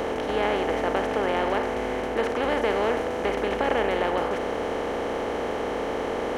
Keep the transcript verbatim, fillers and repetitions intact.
sequía y desabasto de agua, los clubes de golf despilfarran el agua